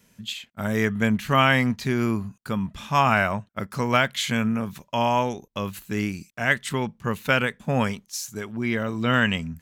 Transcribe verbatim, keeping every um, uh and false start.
I have been trying to compile a collection of all of the actual prophetic points that we are learning